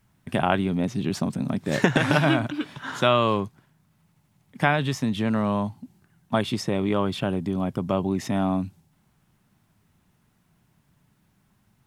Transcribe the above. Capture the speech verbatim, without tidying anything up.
like an audio message or something like that. So kind of just in general, like she said, we always try to do like a bubbly sound.